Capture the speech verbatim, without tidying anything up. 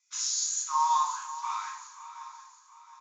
Solid vibe.